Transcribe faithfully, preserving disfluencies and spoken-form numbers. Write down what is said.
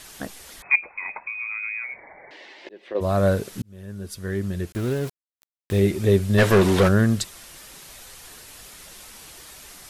Right. For a lot of men, that's very manipulative. They they've never learned